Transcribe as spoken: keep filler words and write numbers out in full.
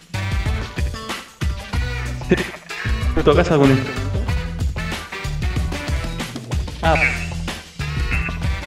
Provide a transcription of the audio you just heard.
¿Tú tocas algún instrumento? Ah,